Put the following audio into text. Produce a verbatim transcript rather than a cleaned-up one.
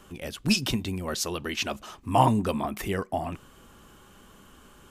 as we continue our celebration of Manga Month here on